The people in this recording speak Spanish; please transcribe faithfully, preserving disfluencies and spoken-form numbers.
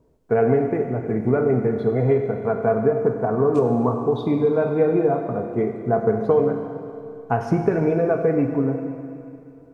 Realmente las películas, la intención es esa, tratar de aceptarlo lo más posible en la realidad para que la persona, así termine la película,